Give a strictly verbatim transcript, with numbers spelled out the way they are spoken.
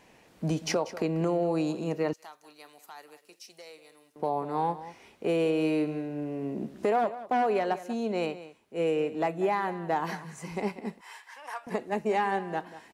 di ciò che noi in realtà vogliamo fare, perché ci deviano un po', no? E, però poi alla fine eh, la ghianda, la ghianda